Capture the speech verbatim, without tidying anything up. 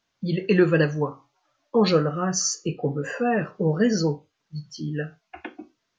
Il éleva la voix. — Enjolras et Combeferre ont raison, dit-il.